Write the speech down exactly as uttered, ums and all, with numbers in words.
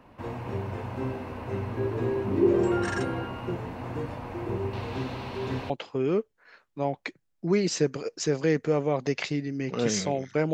entre eux. Donc, oui, c'est br- c'est vrai, il peut y avoir des crimes, mais qui Ouais, sont vraiment